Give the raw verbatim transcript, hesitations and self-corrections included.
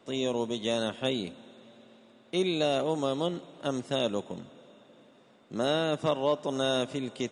يطير بجناحيه إلا أمم أمثالكم ما فرطنا في الكتاب